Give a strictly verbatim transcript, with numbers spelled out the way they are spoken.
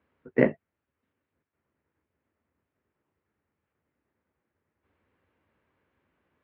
で、